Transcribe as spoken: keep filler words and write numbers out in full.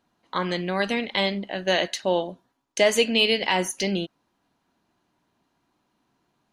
on the northern end of the atoll, designated as Denise.